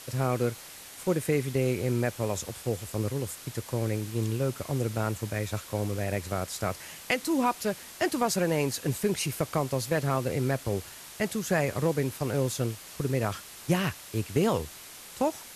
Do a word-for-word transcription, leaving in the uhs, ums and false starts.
Wethouder voor de V V D in Meppel als opvolger van de Rolf Pieter Koning, die een leuke andere baan voorbij zag komen bij Rijkswaterstaat. En toen hapte, en toen was er ineens een functie vakant als wethouder in Meppel. En toen zei Robin van Ulsen, goedemiddag, ja, ik wil. Toch?